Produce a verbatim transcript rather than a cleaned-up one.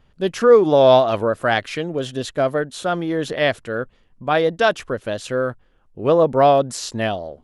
The true law of refraction was discovered some years after by a Dutch professor, Willebrord Snell.